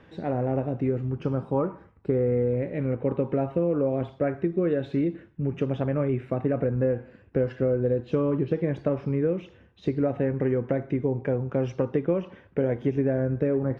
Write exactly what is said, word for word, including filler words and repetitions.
a la larga, tío, es mucho mejor que en el corto plazo lo hagas práctico y así mucho más ameno y fácil aprender. Pero es que el derecho, yo sé que en Estados Unidos sí que lo hacen rollo práctico con casos prácticos, pero aquí es literalmente un